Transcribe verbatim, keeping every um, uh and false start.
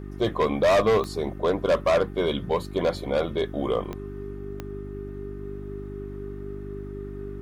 Este condado se encuentra parte del Bosque Nacional de Huron.